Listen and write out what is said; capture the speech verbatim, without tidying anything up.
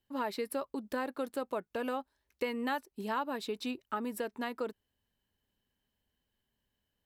भाशेचो उद्धार करचो पडटलो तेन्नाच ह्या भाशेची आमी जतनाय कर